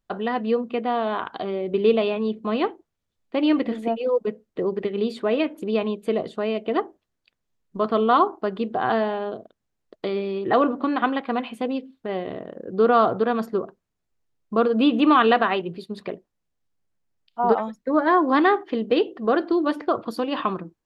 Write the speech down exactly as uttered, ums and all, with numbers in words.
قبلها بيوم كده، آه، بليلة يعني في مية. تاني يوم بالظبط. بتغسليه وبت... وبتغليه شوية، تسيبيه يعني يتسلق شوية كده. بطلعه بجيب بقى. آه، الأول بكون عاملة كمان حسابي في آه، ذرة ذرة مسلوقة. برضو دي دي معلبة عادي، مفيش مشكلة. اه ذرة اه. مسلوقة. وأنا في البيت برضو بسلق فاصوليا حمرا.